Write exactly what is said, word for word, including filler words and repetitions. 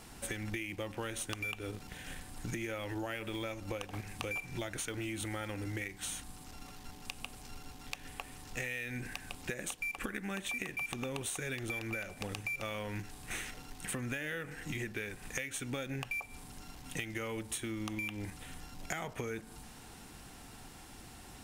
M D by pressing the the, the um, right or the left button, but like I said, I'm using mine on the mix. And that's pretty much it for those settings on that one. Um, from there, you hit the exit button and go to output,